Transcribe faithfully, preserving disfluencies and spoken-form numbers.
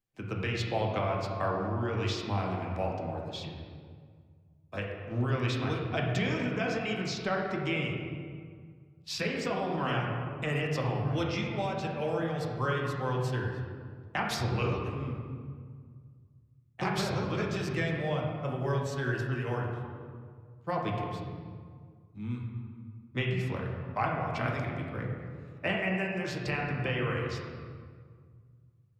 that the baseball gods are really smiling in Baltimore this year. Like, really smiling. A dude who doesn't even start the game saves a home run, and it's a home run. Would you watch an Orioles-Braves World Series? Absolutely. Absolutely. Pitch is game one of a World Series for the Orioles. Probably Gibson. Mm. Maybe Flair. I'd watch. I think it'd be great. And, and then there's the Tampa Bay Rays.